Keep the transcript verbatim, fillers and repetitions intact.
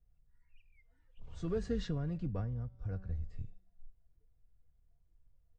सुबह से शिवानी की बाईं आंख फड़क रही थी।